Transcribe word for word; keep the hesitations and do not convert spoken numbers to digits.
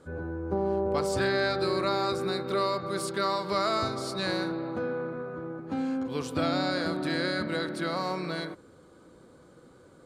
По следу разных троп искал во сне, блуждая в дебрях темных.